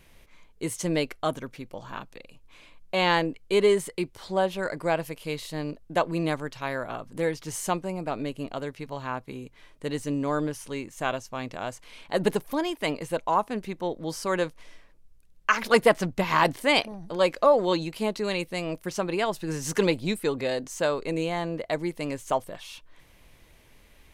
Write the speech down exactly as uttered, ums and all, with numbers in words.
is to make other people happy. And it is a pleasure, a gratification that we never tire of. There's just something about making other people happy that is enormously satisfying to us. But the funny thing is that often people will sort of act like that's a bad thing. Mm. Like, oh, well, you can't do anything for somebody else because it's just going to make you feel good. So in the end, everything is selfish.